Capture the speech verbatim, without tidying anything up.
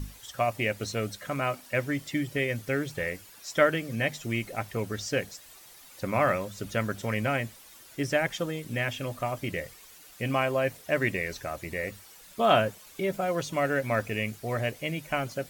Coffee episodes come out every Tuesday and Thursday, starting next week, October sixth. Tomorrow, September twenty-ninth, is actually National Coffee Day. In my life, every day is Coffee Day. But if I were smarter at marketing or had any concept